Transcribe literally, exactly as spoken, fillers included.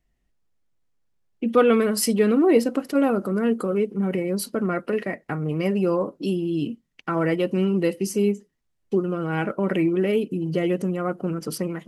Y por lo menos si yo no me hubiese puesto la vacuna del COVID, me habría ido súper mal porque a mí me dio y ahora yo tengo un déficit pulmonar horrible y ya yo tenía vacuna, entonces